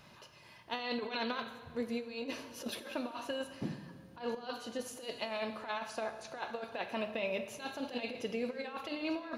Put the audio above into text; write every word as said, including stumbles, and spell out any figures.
And when I'm not reviewing subscription boxes, I love to just sit and craft, scrapbook, that kind of thing. It's not something I get to do very often anymore.